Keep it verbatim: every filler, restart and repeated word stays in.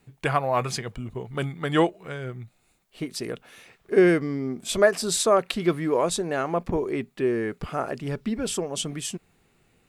det har nogle andre ting at byde på. Men, men jo... Øh... Helt sikkert. Øhm, som altid, så kigger vi jo også nærmere på et øh, par af de her bipersoner, som vi synes